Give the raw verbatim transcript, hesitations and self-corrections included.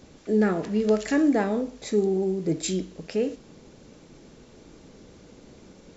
Now we will come down to the jeep, okay?